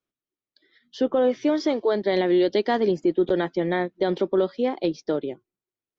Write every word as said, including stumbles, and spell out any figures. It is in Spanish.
Su colección se encuentra en la Biblioteca del Instituto Nacional de Antropología e Historia.